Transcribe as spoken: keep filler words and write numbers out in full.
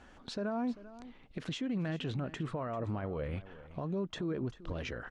said I. "If the shooting match is not too far out of my way, I'll go to it with pleasure."